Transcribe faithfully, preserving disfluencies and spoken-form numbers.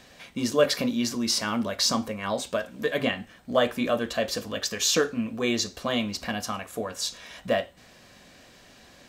These licks can easily sound like something else, but again, like the other types of licks, there's certain ways of playing these pentatonic fourths that